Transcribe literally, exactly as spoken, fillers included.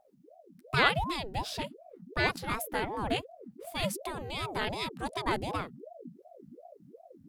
তারই নির্দেশে পাঁচ রাস্তার মোড়ে ফেস্টুন নিয়ে দাঁড়িয়ে প্রতিবাদীরা।